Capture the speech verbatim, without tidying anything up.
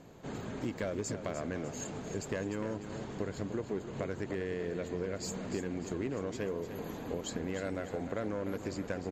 y cada vez se paga menos. Este año, por ejemplo, pues parece que las bodegas tienen mucho vino, no sé, o, o se niegan a comprar, no necesitan